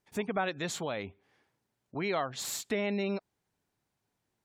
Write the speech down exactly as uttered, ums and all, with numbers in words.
Think about it this way. We are standing